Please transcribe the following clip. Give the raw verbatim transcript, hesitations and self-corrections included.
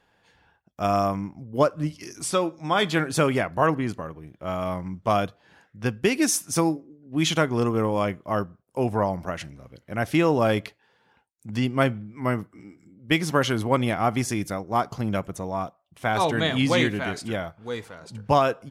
Um, what the, so my general, so yeah, Bartleby is Bartleby. Um, but the biggest, so we should talk a little bit about like our overall impressions of it. And I feel like the, my, my biggest impression is one, yeah, obviously it's a lot cleaned up. It's a lot faster oh, man, and easier to faster, do. Yeah. Way faster. But